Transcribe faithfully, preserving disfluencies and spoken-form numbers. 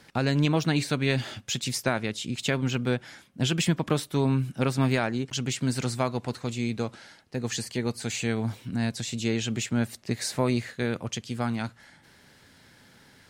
ale nie można ich sobie przeciwstawiać i chciałbym, żeby, żebyśmy po prostu rozmawiali, żebyśmy z rozwagą podchodzili do tego wszystkiego, co się, co się dzieje, żebyśmy w tych swoich oczekiwaniach